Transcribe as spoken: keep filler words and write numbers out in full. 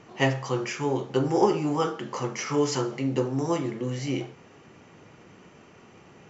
have control. The more you want to control something, the more you lose it.